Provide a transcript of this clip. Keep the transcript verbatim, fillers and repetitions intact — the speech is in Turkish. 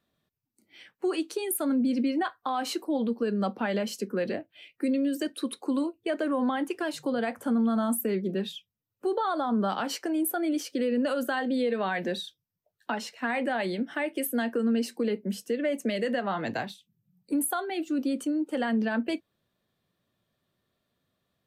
Bu iki insanın birbirine aşık olduklarında paylaştıkları, günümüzde tutkulu ya da romantik aşk olarak tanımlanan sevgidir. Bu bağlamda aşkın insan ilişkilerinde özel bir yeri vardır. Aşk her daim herkesin aklını meşgul etmiştir ve etmeye de devam eder. İnsan mevcudiyetini nitelendiren pek